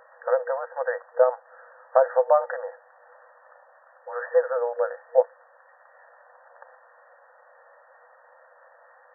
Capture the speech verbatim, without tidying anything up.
РЕН-ТВ смотреть. Там альфа-банками уже всех задолбали. О.